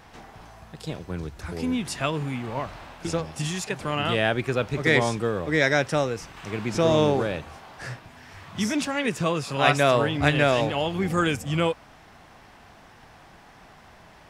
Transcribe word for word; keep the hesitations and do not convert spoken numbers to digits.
I can't win with Tori. How can you tell who you are? So, did you just get thrown out? Yeah, because I picked okay, the wrong girl. Okay, I gotta tell this. I gotta be the so, girl in the red. You've been trying to tell this for the last I know, three minutes. I know. And all we've heard is, you know.